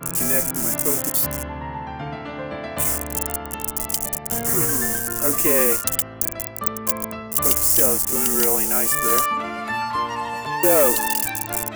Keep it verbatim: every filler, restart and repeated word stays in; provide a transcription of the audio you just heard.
Connect my focus. Okay. Focus cell is doing really nice there. So,